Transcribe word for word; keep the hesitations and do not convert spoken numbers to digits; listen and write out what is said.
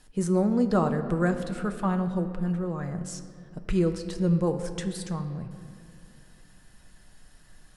His lonely daughter, bereft of her final hope and reliance, appealed to them both too strongly.